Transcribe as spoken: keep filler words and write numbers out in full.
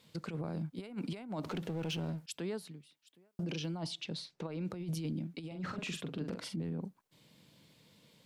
закрываю. Я, им, я ему открыто выражаю, что я злюсь, что я раздражена сейчас твоим поведением. И я не хочу, чтобы ты так себя вел.